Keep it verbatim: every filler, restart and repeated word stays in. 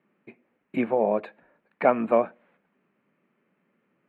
i fod ganddo